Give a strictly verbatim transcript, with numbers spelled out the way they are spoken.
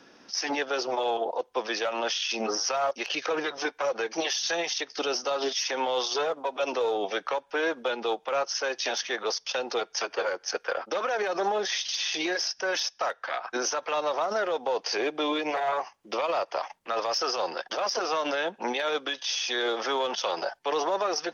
nie wezmą odpowiedzialności za jakikolwiek wypadek, nieszczęście, które zdarzyć się może, bo będą wykopy, będą prace ciężkiego sprzętu, et cetera, et cetera. Dobra wiadomość jest też taka. Zaplanowane roboty były na dwa lata, na dwa sezony. Dwa sezony miały być wyłączone. Po rozmowach z